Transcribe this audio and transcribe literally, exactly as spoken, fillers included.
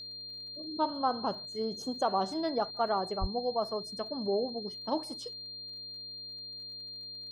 홍삼만 봤지 진짜 맛있는 약과를 아직 안 먹어봐서 진짜 꼭 먹어보고 싶다. 혹시 추